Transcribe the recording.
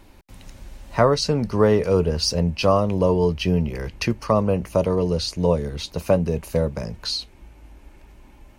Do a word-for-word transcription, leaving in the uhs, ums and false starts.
Harrison Gray Otis and John Lowell Junior, two prominent Federalist lawyers, defended Fairbanks.